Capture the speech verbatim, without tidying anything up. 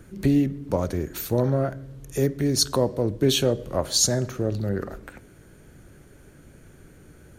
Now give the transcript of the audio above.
P. Boddy, former Episcopal Bishop of Central New York.